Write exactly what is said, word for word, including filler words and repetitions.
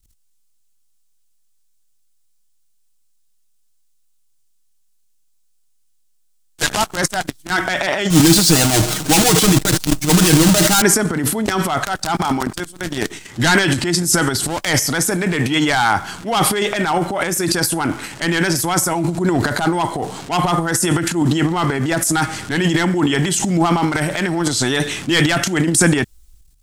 Kwesta de eyi ne so se yemo wo mo to ni pati wo mo de no be kan se mpanifo nyamfa akata ma monte so de Ghana Education Service for S rese ne de due ya wo afei e na wokọ S H S one ene ne se so asa onkuku ne ukaka no akọ wo akọ akọ se e betwere odi e be ma ba bia tena na ne nyina mbo ne ye de school mu ha mamre ene ho so ye ne ye de ato anim se de